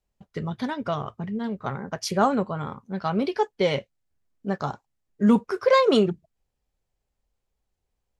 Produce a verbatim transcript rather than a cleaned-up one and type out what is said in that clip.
ってまたなんか、あれなのかななんか違うのかななんかアメリカって、なんか、ロッククライミング